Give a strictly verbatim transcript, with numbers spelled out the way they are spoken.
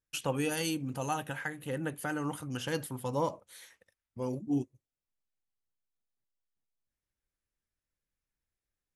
مش طبيعي، مطلع لك الحاجه كانك فعلا واخد مشاهد في الفضاء موجود.